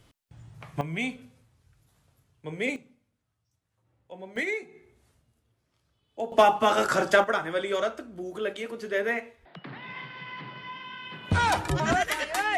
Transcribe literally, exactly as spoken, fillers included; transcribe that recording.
Mummy mummy ओ mummy ओ पापा का खर्चा बढ़ाने वाली औरत, भूख लगी है कुछ दे दे।